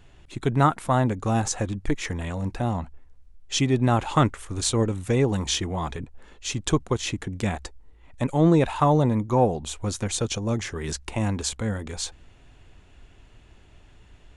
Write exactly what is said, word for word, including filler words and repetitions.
She could not find a glass-headed picture nail in town. She did not hunt for the sort of veilings she wanted. She took what she could get, and only at Howland and Gould's was there such a luxury as canned asparagus.